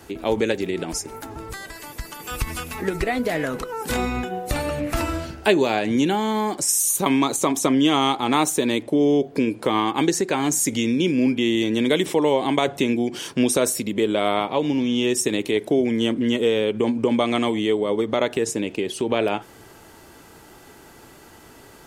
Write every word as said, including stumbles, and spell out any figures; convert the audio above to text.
aw bɛɛ lajɛlen lancé. Le grand dialogue. Ayiwa ɲina sam, sam, samiya a n'a sɛnɛko kunkan an bɛ se k'an sigi ni mun de ye. Ɲininkali fɔlɔ an b'a tengu Musa Sidibe la. Aw minnu ye sɛnɛkɛkow dɔnbaganaw ye wa aw bɛ baara kɛ sɛnɛkɛ soba la.